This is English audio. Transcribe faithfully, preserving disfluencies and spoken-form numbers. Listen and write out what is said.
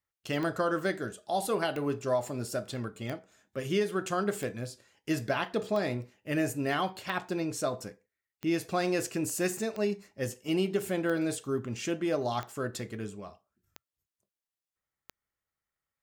Cameron Carter-Vickers also had to withdraw from the September camp, but he has returned to fitness, is back to playing, and is now captaining Celtic. He is playing as consistently as any defender in this group and should be a lock for a ticket as well.